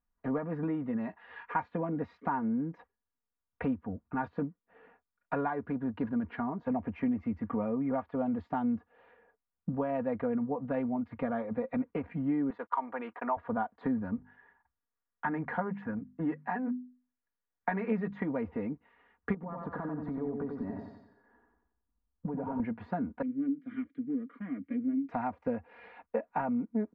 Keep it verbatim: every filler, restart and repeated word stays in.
whoever's leading it has to understand people and has to allow people to give them a chance, an opportunity to grow. You have to understand where they're going and what they want to get out of it. And if you as a company can offer that to them and encourage them, and and it is a two-way thing. People have to come into your business with one hundred percent. They want to have to work hard. They want to have to um,